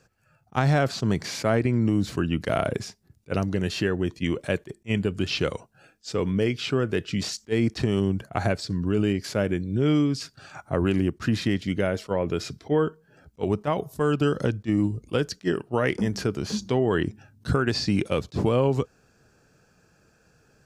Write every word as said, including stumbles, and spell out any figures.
I have some exciting news for you guys that I'm going to share with you at the end of the show. So make sure that you stay tuned. I have some really exciting news. I really appreciate you guys for all the support. But without further ado, let's get right into the story, courtesy of twelve.